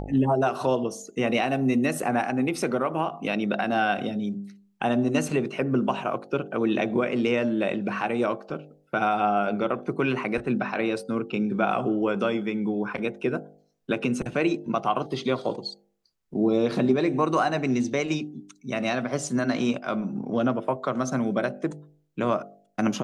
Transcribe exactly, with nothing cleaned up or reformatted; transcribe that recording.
لا لا خالص، يعني انا من الناس، انا انا نفسي اجربها، يعني بقى انا يعني انا من الناس اللي بتحب البحر اكتر، او الاجواء اللي هي ال- البحريه اكتر. فجربت كل الحاجات البحريه، سنوركينج بقى ودايفنج وحاجات كده، لكن سفاري ما تعرضتش ليها خالص. وخلي بالك برضو انا بالنسبه لي، يعني انا بحس ان انا ايه، أم، وانا بفكر مثلا وبرتب، اللي هو انا مش